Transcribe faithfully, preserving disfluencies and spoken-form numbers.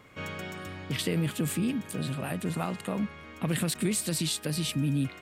Ich sehe mich zu viel, dass ich leid durchs Wald gehe. Aber ich habe gewusst, das ist, das ist meine